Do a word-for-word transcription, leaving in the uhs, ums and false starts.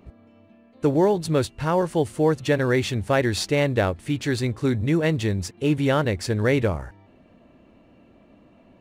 The world's most powerful fourth-generation fighter's standout features include new engines, avionics and radar.